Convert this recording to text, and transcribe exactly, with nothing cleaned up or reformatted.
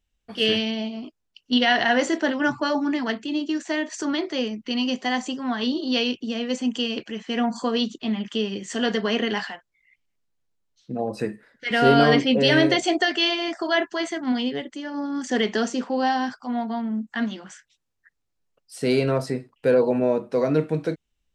Sí. que, y a, a veces para algunos juegos uno igual tiene que usar su mente, tiene que estar así como ahí, y hay, y hay veces en que prefiero un hobby en el que solo te puedes relajar. No, sí. Sí, Pero no. definitivamente eh, siento que jugar puede ser muy divertido, sobre todo si juegas como con amigos. sí, no, sí. Pero como tocando el punto